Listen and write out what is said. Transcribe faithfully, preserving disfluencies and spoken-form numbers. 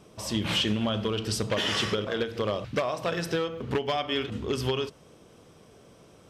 și nu mai dorește să participe la electorat. Da, asta este probabil izvorât